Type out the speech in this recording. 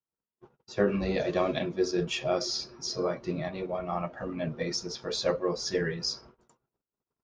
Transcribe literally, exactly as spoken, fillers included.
Certainly, I don't envisage us selecting anyone on a permanent basis for several series.